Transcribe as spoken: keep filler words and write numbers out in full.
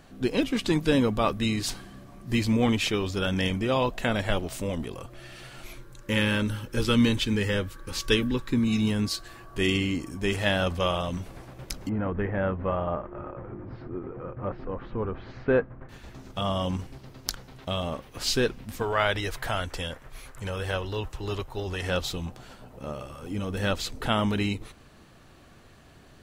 The interesting thing about these these morning shows that I named, they all kind of have a formula. And as I mentioned, they have a stable of comedians. They they have um, you know they have uh, a, a, a sort of set um, uh, a set variety of content. You know, they have a little political. They have some uh, you know they have some comedy.